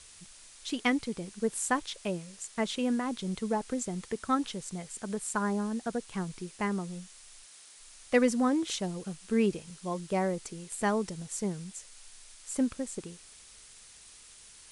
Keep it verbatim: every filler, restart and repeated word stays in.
She entered it with such airs as she imagined to represent the consciousness of the scion of a county family. There is one show of breeding vulgarity seldom assumes: simplicity.